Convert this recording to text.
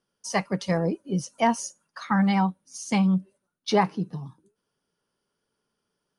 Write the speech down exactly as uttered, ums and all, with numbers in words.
Secretary is S. Karnail Singh Jakipal.